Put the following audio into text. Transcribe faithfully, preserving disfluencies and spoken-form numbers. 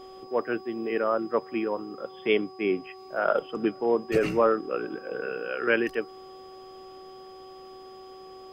Supporters in Iran roughly on the same page. Uh, so before there were uh, relative